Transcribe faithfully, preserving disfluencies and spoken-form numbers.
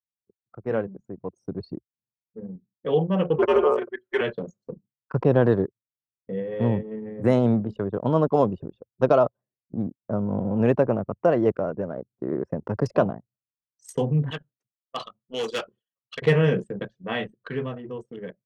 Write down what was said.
かけられて水没するし。うん。え、女の子とかでも全然かけられちゃうんですか？かけられる。うん。え。全員びしょびしょ。女の子もびしょびしょ。だから、いあの、濡れたくなかったら家から出ないっていう選択しかあ、ない。そんな、あ、もうじゃあ、かけられる選択肢ない、車で移動するぐらい。